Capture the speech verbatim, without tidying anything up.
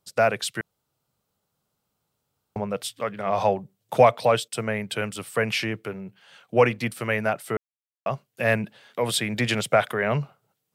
that experience. Someone that's, you know, I hold quite close to me in terms of friendship and what he did for me in that first year. And obviously Indigenous background,